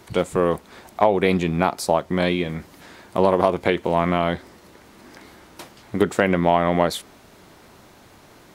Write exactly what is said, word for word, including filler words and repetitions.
They're for old engine nuts like me and a lot of other people I know. A good friend of mine almost